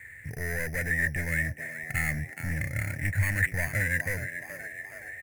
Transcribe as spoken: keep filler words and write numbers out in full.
or whether you're doing um, you know, uh, e-commerce blog, or, or